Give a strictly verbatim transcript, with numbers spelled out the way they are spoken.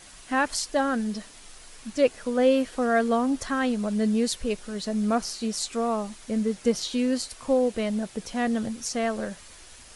Half stunned, Dick lay for a long time on the newspapers and musty straw in the disused coal bin of the tenement cellar.